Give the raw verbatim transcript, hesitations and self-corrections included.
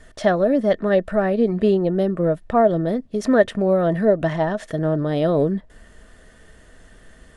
Tell her that my pride in being a member of Parliament is much more on her behalf than on my own.